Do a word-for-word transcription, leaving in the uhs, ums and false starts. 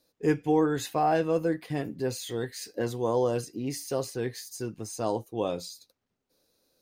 It borders five other Kent districts as well as East Sussex to the south-west.